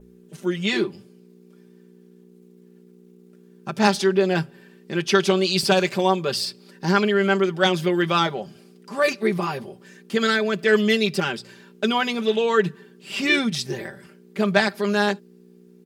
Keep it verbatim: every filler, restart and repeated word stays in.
for you. I pastored in a, in a church on the east side of Columbus. How many remember the Brownsville revival? Great revival. Kim and I went there many times. Anointing of the Lord, huge there. Come back from that.